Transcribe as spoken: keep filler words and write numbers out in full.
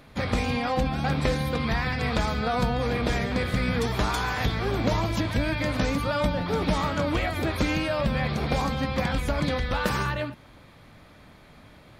Take me home, I'm just a man and I'm lonely. Make me feel fine. Want you to kiss me slowly. Wanna whisper to your neck. Want to dance on your body.